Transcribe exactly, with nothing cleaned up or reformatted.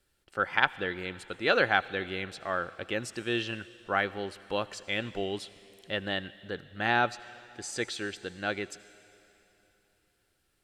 for half their games, but the other half of their games are against division rivals, Bucks and Bulls, and then the Mavs, the Sixers, the Nuggets,